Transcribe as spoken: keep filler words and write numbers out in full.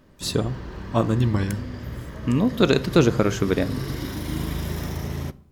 Все, она не моя. Ну, тоже, это тоже хороший вариант.